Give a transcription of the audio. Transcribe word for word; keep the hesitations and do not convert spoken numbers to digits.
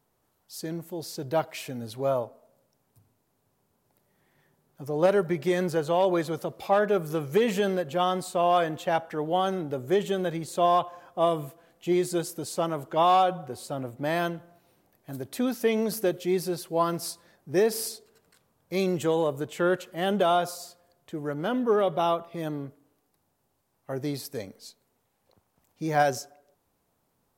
sinful seduction as well. Now, the letter begins, as always, with a part of the vision that John saw in chapter one, the vision that he saw of Jesus, the Son of God, the Son of Man. And the two things that Jesus wants this angel of the church and us to remember about him are these things. He has